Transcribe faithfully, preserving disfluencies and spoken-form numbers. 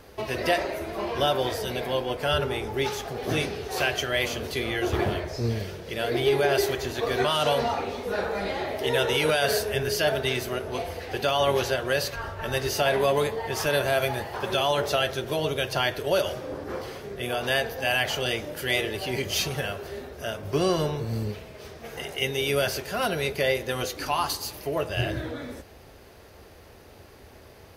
The debt levels in the global economy reached complete saturation two years ago. Mm. You know, in the U S, which is a good model, you know, the U S in the seventies, the dollar was at risk, and they decided, well, we're, instead of having the, the dollar tied to gold, we're going to tie it to oil. You know, and that, that actually created a huge, you know, uh, boom mm. in the U S economy. Okay, there was costs for that.